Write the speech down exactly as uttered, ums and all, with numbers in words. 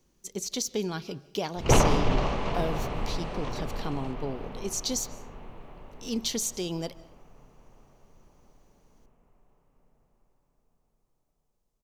It's just been like a galaxy of people have come on board. It's just interesting that